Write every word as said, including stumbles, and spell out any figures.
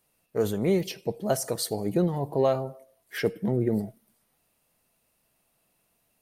Розуміючи, поплескав свого юного колегу й шепнув йому: